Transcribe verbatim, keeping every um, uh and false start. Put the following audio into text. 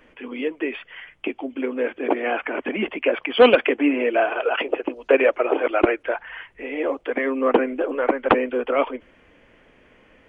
contribuyentes que cumplen unas determinadas características, que son las que pide la, la agencia tributaria para hacer la renta, eh, obtener una renta, una renta de trabajo